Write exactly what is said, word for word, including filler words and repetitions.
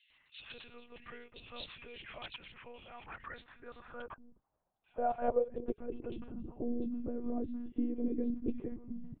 Citizens of the Imperial Association fight just before now, my presence is the other certain. They are ever independent and hold their rights even against the king.